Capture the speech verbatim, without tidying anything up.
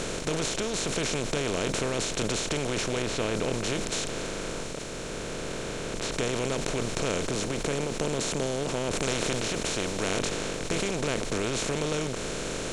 There was still sufficient daylight for us to distinguish wayside objects. It gave an upward perk as we came upon a small, half-naked gypsy brat picking blackberries from a low